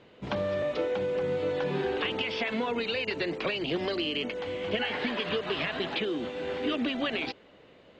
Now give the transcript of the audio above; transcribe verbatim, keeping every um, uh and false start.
I guess I'm more related than plain humiliated. And I think that you'll be happy, too. You'll be winners.